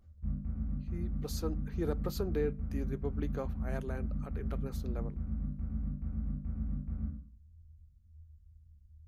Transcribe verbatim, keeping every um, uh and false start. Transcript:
He, present, he represented the Republic of Ireland at international level.